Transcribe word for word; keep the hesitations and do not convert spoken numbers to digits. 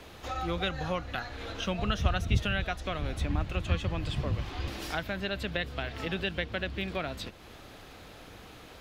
ইয়োগের বহরটা সম্পূর্ণ স্বরাজ কৃষ্ণের কাজ করা হয়েছে মাত্র ছয়শো পঞ্চাশ পড়বে। আর ফ্রেন্ডস এটা হচ্ছে ব্যাক পার্ট, এটুদের ব্যাক পার্টে প্রিন্ট করা আছে।